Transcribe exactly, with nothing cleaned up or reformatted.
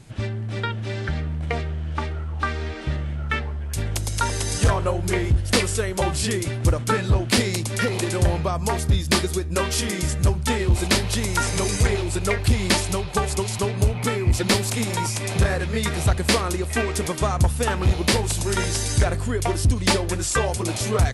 Y'all know me, still the same O G, but I've been low-key, hated on by most these niggas with no cheese, no deals and no G's, no wheels and no keys, no boats, no snowmobiles and no skis. Mad at me cause I can finally afford to provide my family with groceries. Got a crib with a studio and it's all full of tracks.